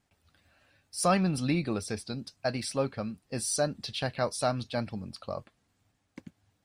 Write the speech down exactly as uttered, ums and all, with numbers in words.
Simon's legal assistant, Eddie Slocum, is sent to check out Sam's gentlemen's club.